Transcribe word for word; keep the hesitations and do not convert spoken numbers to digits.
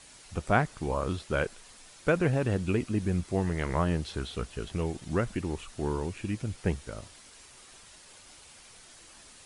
The fact was that Featherhead had lately been forming alliances such as no reputable squirrel should even think of.